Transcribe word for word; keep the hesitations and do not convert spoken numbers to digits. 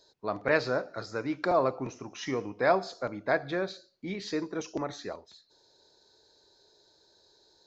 L'empresa es dedica a la construcció d'hotels, habitatges i centres comercials.